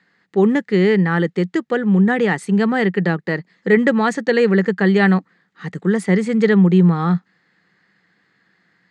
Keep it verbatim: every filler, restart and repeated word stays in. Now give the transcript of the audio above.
பொண்ணுக்கு நாலு தெத்துப்பல் முன்னாடி அசிங்கமா இருக்கு டாக்டர். ரெண்டு மாசத்துல இவளுக்கு கல்யாணம். அதுக்குள்ள சரி செஞ்சிட முடியுமா?